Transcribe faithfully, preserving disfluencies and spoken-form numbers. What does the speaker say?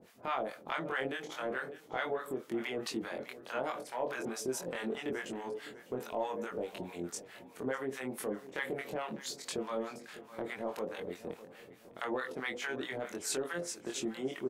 Hi, I'm Brandon Schneider. I work with B B and T Bank, and I help small businesses and individuals with all of their banking needs. From everything from checking accounts to loans, I can help with everything. I work to make sure that you have the service that you need